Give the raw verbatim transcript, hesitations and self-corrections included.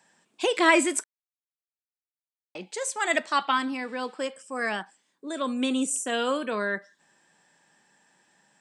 Hey guys, it's I just wanted to pop on here real quick for a little mini-sode or